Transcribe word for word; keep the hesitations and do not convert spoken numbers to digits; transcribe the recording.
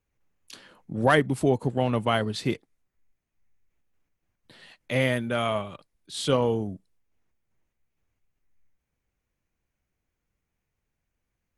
right before coronavirus hit. And uh, so